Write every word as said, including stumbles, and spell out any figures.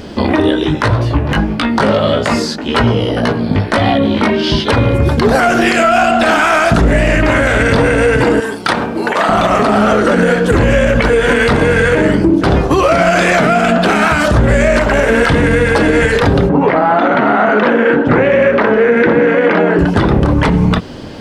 Clearly the skin that is shed. And the other dreaming, while they're dreaming, while the other dreaming, while they're dreaming.